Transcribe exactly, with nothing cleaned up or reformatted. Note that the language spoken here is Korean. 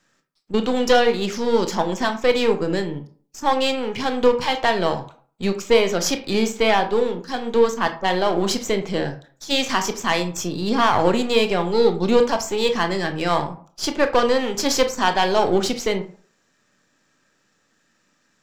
노동절 이후 정상 페리요금은 성인 편도 팔 달러, 육 세에서 십일 세 아동 편도 사 달러 오십 센트, 키 사십사 인치 이하 어린이의 경우 무료 탑승이 가능하며 십 회권은 칠십사 달러 오십 센트,